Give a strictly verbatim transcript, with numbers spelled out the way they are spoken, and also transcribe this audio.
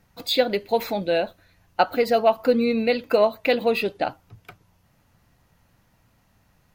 sortir des profondeurs, après avoir connu Melkor qu'elle rejeta.